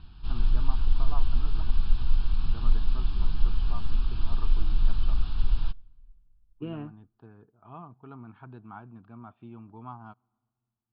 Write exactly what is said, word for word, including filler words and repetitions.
هنتجمع في الصالة عشان نذبح. ده ما بيحصلش، ما بنشوفش بعض يمكن مرة كل كام شهر. كل ياه ما نت... اه كل ما نحدد ميعاد نتجمع فيه يوم جمعة